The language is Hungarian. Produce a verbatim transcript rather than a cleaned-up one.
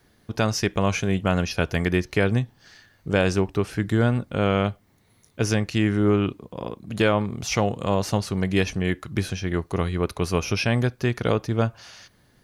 Utána szépen lassan így már nem is lehet engedélyt kérni, verzióktól függően. Ezen kívül ugye a Samsung meg ilyesmiük biztonsági okokra hivatkozva sose engedték relatíve,